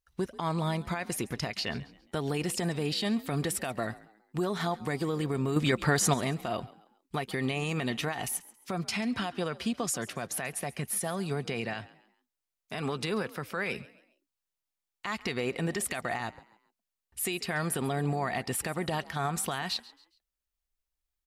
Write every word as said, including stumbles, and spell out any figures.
With online privacy protection, the latest innovation from Discover, we'll help regularly remove your personal info, like your name and address, from ten popular people search websites that could sell your data. And we'll do it for free. Activate in the Discover app. See terms and learn more at discover dot com slash